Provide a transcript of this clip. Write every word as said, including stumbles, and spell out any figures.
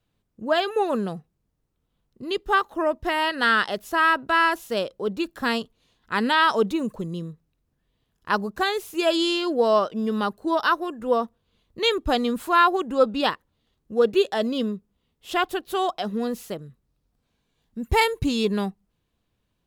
Wei mu no, nipa koro pɛ na ɛtaa baa sɛ odi kan anaa odi nkonim. Agokansie yi wɔ nnwumakuo ahodoɔ ne mpanimfoɔ ahodoɔ bi a wɔdi anim hwɛ toto ɛho nsɛm. Mpɛn pii no,